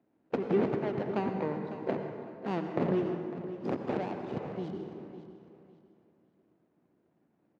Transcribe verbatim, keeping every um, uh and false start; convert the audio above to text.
Produced by the founders and free. Scratch free.